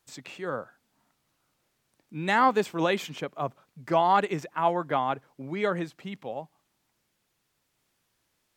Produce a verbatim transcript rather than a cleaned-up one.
secure. Now this relationship of God is our God, we are his people,